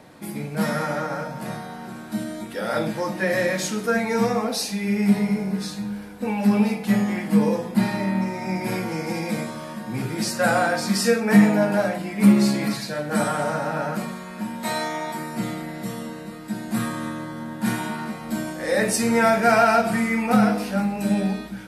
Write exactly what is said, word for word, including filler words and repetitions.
Κι αν ποτέ σου θα νιώσεις μόνη και πληγωμένη, μη διστάσεις σε μένα να γυρίσεις ξανά. Έτσι μια αγάπη μάτια μου